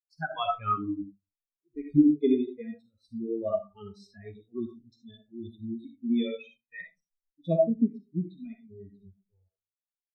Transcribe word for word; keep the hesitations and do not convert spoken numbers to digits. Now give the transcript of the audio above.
It's kind of like um, they're kind of getting it down to a smaller kind of stage, almost intimate, almost music video effect, which I think is good to make more intimate.